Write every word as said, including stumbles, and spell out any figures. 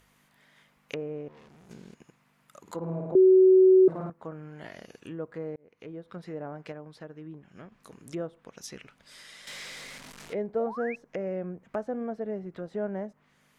eh, como con, con eh, lo que ellos consideraban que era un ser divino, ¿no? Con Dios, por decirlo. Entonces, eh, pasan una serie de situaciones